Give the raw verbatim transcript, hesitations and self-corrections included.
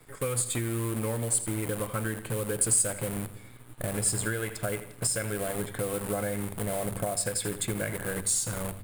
close to normal speed of one hundred kilobits a second, and this is really tight assembly language code running, you know, on a processor at two megahertz. So